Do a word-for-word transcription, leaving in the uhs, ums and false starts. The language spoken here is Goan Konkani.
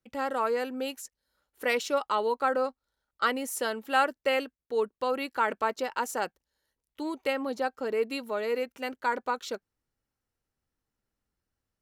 पेठा रॉयल मिक्स, फ्रेशो आवोकाडो आनी सनफ्लॉवर तेल पोटपौरी काडपाचे आसात, तूं ते म्हज्या खरेदी वळेरेंतल्यान काडपाक शकता?